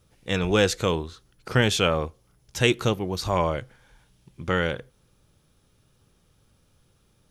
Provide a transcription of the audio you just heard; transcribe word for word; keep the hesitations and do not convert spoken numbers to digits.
in the West Coast. Crenshaw. Tape cover was hard. Bruh.